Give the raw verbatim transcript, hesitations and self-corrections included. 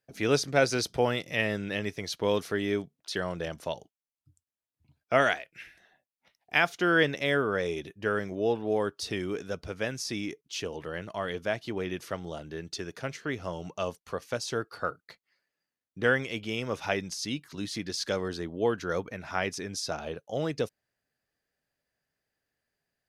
If you listen past this point and anything's spoiled for you, it's your own damn fault. All right. After an air raid during World War Two, the Pevensie children are evacuated from London to the country home of Professor Kirk. During a game of hide-and-seek, Lucy discovers a wardrobe and hides inside, only to